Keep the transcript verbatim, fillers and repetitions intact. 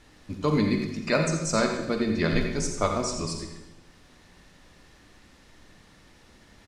und Dominik die ganze Zeit über den Dialekt des Pfarrers lustig.